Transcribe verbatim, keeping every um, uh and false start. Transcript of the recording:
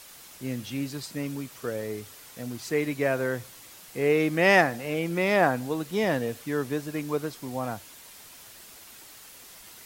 In Jesus' name we pray, and we say together, amen, amen. Well, again, if you're visiting with us, we want to